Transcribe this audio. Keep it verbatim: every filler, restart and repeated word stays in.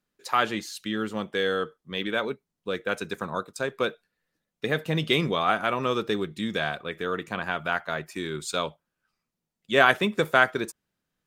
Tyjae Spears went there, maybe that would like that's a different archetype, but they have Kenny Gainwell. I, I don't know that they would do that. Like they already kind of have that guy too. So yeah, I think the fact that it's